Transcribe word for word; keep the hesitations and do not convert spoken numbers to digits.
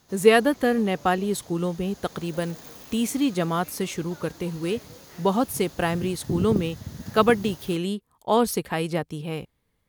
زیادہ تر نیپالی اسکولوں میں تقریباً تیسری جماعت سے شروع کرتے ہوئے بہت سے پرائمری اسکولوں میں کبڈی کھیلی اور سکھائی جاتی ہے۔